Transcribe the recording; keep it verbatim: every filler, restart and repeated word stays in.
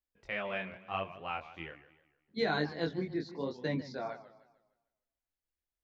tail end of last year? Yeah, as as we disclose, thanks, uh